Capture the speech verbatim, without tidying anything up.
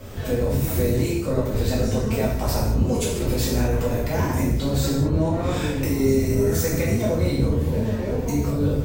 Pero feliz con los profesionales porque han pasado muchos profesionales por acá, entonces uno eh, se encariña con ellos. Y con